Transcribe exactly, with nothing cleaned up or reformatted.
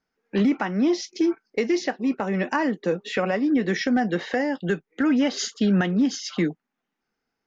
Lipagnesti est desservie par une halte sur la ligne de chemin de fer de Ploiești-Măneciu.